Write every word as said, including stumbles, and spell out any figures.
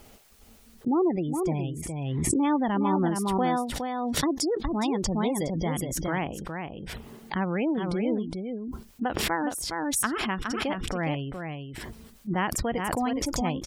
One of these One days, of these days, now that I'm now almost that I'm twelve, twelve, I do plan I do to plan visit to Daddy's grave. grave. I really I do. Really do. But first, but first I have to, I get, have brave. to get brave. That's what That's it's going, what it's to, going take